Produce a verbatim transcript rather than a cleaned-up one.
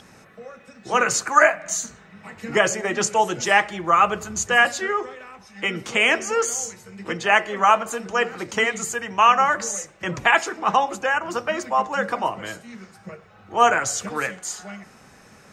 What a script! You guys see they just stole the Jackie Robinson statue in Kansas when Jackie Robinson played for the Kansas City Monarchs and Patrick Mahomes' dad was a baseball player? Come on, man. What a script.